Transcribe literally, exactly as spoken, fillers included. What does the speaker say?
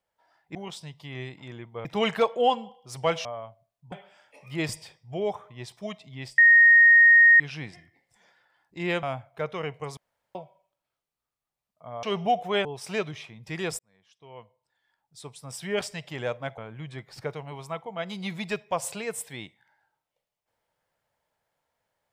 и курсники, и либо... И только он с большим... Есть Бог, есть путь, есть и жизнь. И который прозвучал большой буквы, был следующий, интересный, что, собственно, сверстники или однако люди, с которыми вы знакомы, они не видят последствий